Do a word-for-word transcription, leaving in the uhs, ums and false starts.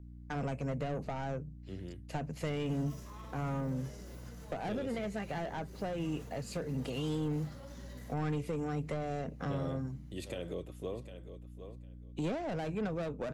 kind of like an adult vibe mm-hmm. type of thing. Um, but other than that, it's like I, I play a certain game or anything like that. Um, you just kind of go with the flow. Kind of go with the flow. Yeah, like you know, what, what